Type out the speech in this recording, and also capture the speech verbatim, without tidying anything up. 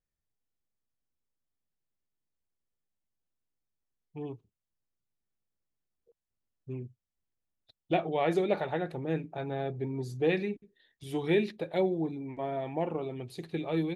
مم. مم. لا، وعايز اقول لك على حاجه كمان. انا بالنسبه لي ذهلت اول ما مره لما مسكت الاي او